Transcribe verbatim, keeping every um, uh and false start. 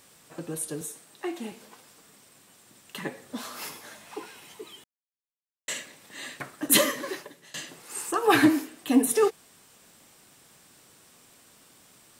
the blisters. Okay. Go. Someone can still